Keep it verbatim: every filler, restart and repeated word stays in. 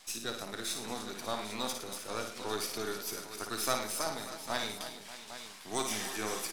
себя там решил, может быть, вам немножко рассказать про историю церкви. Такой самый-самый маленький, вводный сделать.